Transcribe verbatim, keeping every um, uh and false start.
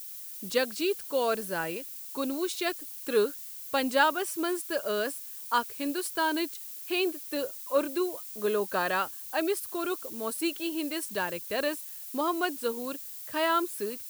جگجیت کور زاے کُنوُہ شیتھ ترٛہ پنجابس منٛز تہٕ ٲس اکھ ہندوستانٕچ ہِنٛدی تہٕ اُردوٗ گلوکارہ أمِس کوٚرُکھ موسیقی ہندِس ڈایریٚکٹرس محمد ظہور خیام سۭتۍ۔